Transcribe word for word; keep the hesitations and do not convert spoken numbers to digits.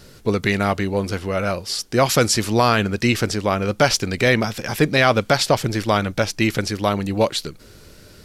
will there be in R B ones everywhere else? The offensive line and the defensive line are the best in the game. I, th- I think they are the best offensive line and best defensive line when you watch them.